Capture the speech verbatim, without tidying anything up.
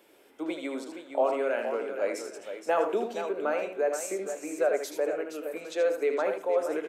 to be used on your Android devices. Now do keep in mind that since these are experimental features, they might cause a little